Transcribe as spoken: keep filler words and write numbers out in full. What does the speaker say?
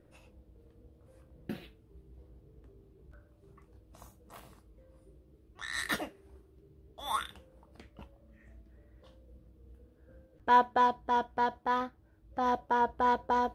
Ba ba ba ba ba ba ba ba ba